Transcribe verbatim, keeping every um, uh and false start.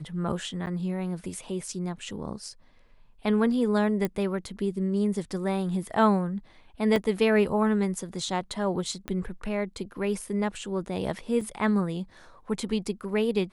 into motion on hearing of these hasty nuptials, and when he learned that they were to be the means of delaying his own, and that the very ornaments of the chateau which had been prepared to grace the nuptial day of his Emily were to be degraded